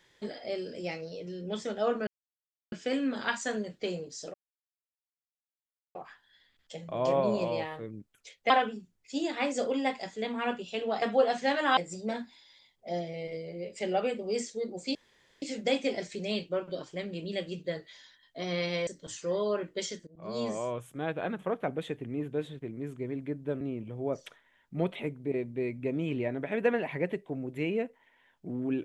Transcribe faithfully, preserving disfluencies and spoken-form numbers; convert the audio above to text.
ال ال يعني الموسم الأول من الفيلم أحسن من التاني بصراحة، كان اه جميل اه يعني. فهمت. عربي في عايزة أقول لك أفلام عربي حلوة. طب والأفلام القديمة آه، في الأبيض وأسود، وفي في بداية الألفينات برضو أفلام جميلة جدا. آه، ست أشرار، الباشا تلميذ. اه اه سمعت، انا اتفرجت على باشا تلميذ. باشا تلميذ جميل جدا، اللي هو مضحك ب- بجميل يعني. انا بحب دايما الحاجات الكوميدية وال...